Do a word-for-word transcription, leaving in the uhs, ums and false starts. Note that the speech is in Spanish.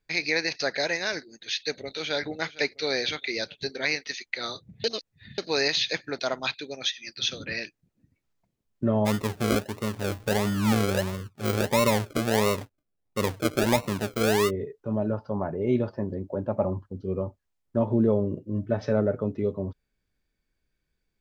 que quieres destacar en algo. Entonces, de pronto, sea algún aspecto de esos que ya tú tendrás identificado, te puedes explotar más tu conocimiento sobre él. No, entonces tus consejos fueron muy buenos. De verdad te agradezco por, por esta charla. Siento que tomar, los tomaré y los tendré en cuenta para un futuro. No, Julio, un, un placer hablar contigo como